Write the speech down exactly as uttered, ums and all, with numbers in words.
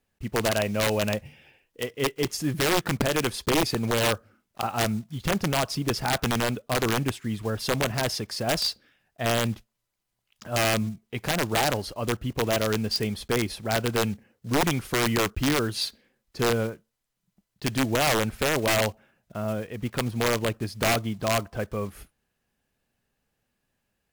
people that I know, and I it, it's a very competitive space, and where um you tend to not see this happen in other industries where someone has success and um it kind of rattles other people that are in the same space, rather than rooting for your peers to to do well and fare well. Uh, it becomes more of like this dog eat dog type of